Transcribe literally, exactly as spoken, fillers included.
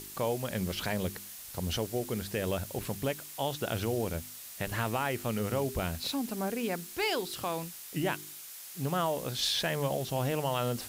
komen. En waarschijnlijk, kan me zo voor kunnen stellen, op zo'n plek als de Azoren. Het Hawaii van Europa. Santa Maria, beeldschoon. Ja, normaal zijn we ons al helemaal aan het